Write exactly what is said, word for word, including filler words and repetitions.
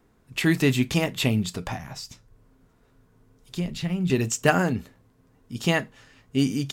The truth is, you can't change the past. You can't change it. It's done. You can't, you, you,